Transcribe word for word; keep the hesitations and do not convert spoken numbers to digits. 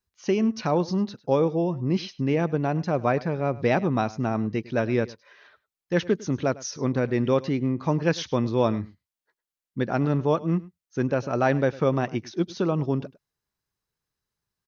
zehntausend Euro nicht näher benannter weiterer Werbemaßnahmen deklariert. Der Spitzenplatz unter den dortigen Kongresssponsoren. Mit anderen Worten sind das allein bei Firma X Y rund